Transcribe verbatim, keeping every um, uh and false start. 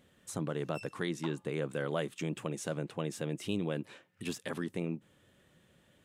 somebody about the craziest day of their life, June twenty-seventh, twenty seventeen, when just everything